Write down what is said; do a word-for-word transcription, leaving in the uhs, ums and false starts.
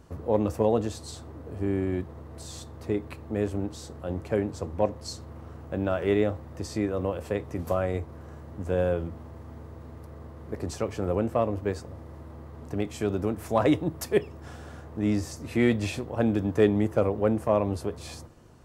Ornithologists who take measurements and counts of birds in that area to see they're not affected by the, the construction of the wind farms, basically, to make sure they don't fly into these huge one hundred and ten metre wind farms, which